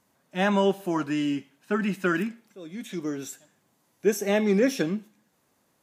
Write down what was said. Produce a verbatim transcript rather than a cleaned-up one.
ammo for the thirty thirty. So YouTubers, this ammunition